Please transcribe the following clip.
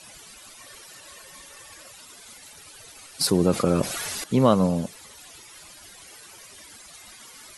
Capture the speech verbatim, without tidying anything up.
そうだから今の